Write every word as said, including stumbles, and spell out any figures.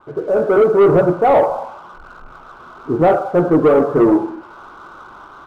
And so Buddha himself is not simply going to